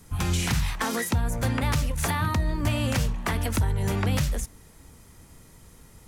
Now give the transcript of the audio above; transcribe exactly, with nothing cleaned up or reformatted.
I was lost, but now you found me. I can finally make this.